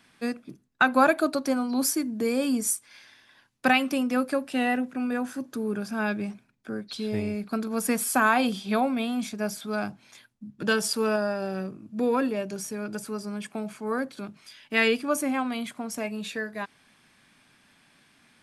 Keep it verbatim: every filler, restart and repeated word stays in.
Agora que eu tô tendo lucidez pra entender o que eu quero pro meu futuro, sabe? Sim. Porque quando você sai realmente da sua da sua bolha, do seu, da sua zona de conforto, é aí que você realmente consegue enxergar